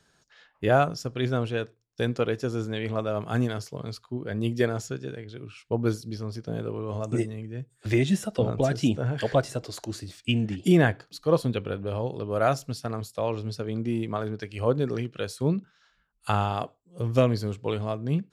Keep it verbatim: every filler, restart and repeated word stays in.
Ja sa priznám, že ja tento reťazec nevyhľadávam ani na Slovensku a nikde na svete, takže už vôbec by som si to nedovolil hľadať Vie, niekde. Vieš, že sa to oplatí? Cestách. Oplatí sa to skúsiť v Indii. Inak, skoro som ťa predbehol, lebo raz sme sa nám stalo, že sme sa v Indii, mali sme taký hodne dlhý presun a veľmi sme už boli hladní